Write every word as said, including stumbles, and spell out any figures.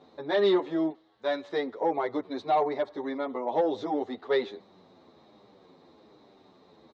And many of you then think, oh my goodness, now we have to remember a whole zoo of equations.